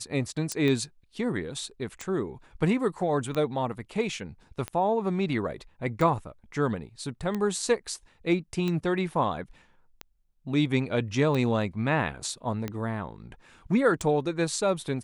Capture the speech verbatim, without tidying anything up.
instance is curious, if true, but he records without modification the fall of a meteorite at Gotha, Germany, September sixth, eighteen thirty-five, leaving a jelly-like mass on the ground. We are told that this substance